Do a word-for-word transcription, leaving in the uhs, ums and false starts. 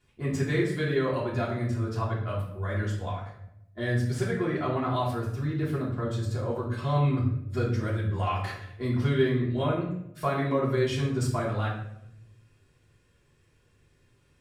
In today's video, I'll be diving into the topic of writer's block. And specifically, I want to offer three different approaches to overcome the dreaded block, including one, finding motivation despite a lack